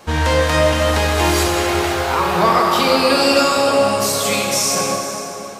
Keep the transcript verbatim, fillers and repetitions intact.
I'm walking alone.